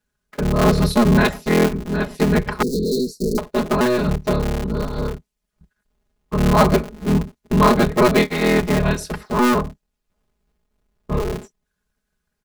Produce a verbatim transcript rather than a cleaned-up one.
Genau, also so Matthew, Matthew McConaughey ist noch dabei und dann äh, und Margaret, Margaret Robbie, die heiße Frau. Und